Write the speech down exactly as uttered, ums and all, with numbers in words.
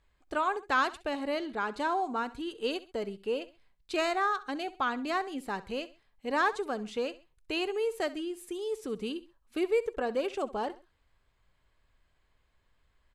ત્રણ તાજ પહેરેલ રાજાઓમાંથી એક તરીકે, ચેરા અને પાંડ્યાની સાથે, રાજવંશે તેરમી સદી સી સુધી વિવિધ પ્રદેશો પર